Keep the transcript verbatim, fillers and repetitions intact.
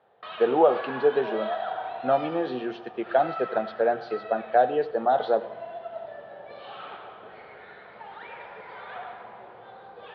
de l'u al quinze de juny. Nòmines i justificants de transferències bancàries de març a abril.